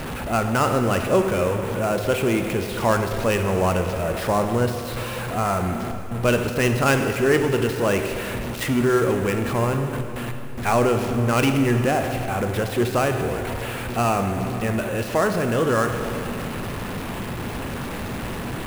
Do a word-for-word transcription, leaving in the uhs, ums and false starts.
Uh, not unlike Oko, uh, especially because Karn is played in a lot of uh, Tron lists. Um, but at the same time, if you're able to just like tutor a win con out of not even your deck, out of just your sideboard. Um, and as far as I know, there aren't